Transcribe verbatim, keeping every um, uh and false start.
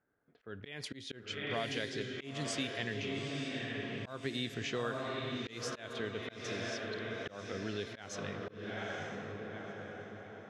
for advanced research projects at Agency Energy, ARPA-E for short, based after defense's DARPA. Really fascinating.